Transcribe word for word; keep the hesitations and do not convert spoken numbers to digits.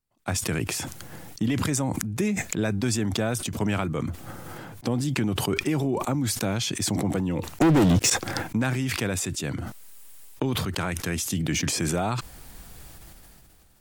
Astérix. Il est présent dès la deuxième case du premier album. Tandis que notre héros à moustache et son compagnon Obélix n'arrivent qu'à la septième. Autre caractéristique de Jules César,